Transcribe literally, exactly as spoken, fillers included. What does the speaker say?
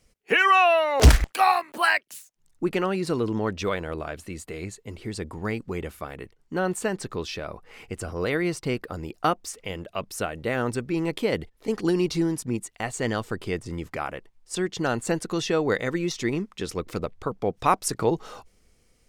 Hero Complex! We can all use a little more joy in our lives these days, and here's a great way to find it. Nonsensical Show. It's a hilarious take on the ups and upside downs of being a kid. Think Looney Tunes meets S N L for kids and you've got it. Search Nonsensical Show wherever you stream. Just look for the purple popsicle